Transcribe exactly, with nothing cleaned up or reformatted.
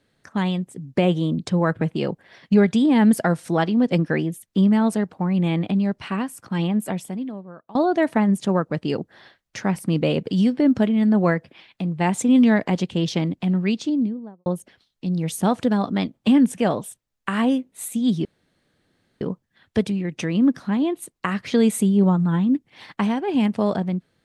clients begging to work with you. Your D Ms are flooding with inquiries, emails are pouring in, and your past clients are sending over all of their friends to work with you. Trust me, babe, you've been putting in the work, investing in your education, and reaching new levels in your self-development and skills. I see you. But do your dream clients actually see you online? I have a handful of